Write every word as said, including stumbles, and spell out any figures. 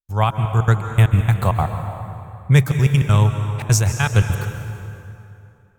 Rottenberg am Neckar. Michelino has a habit of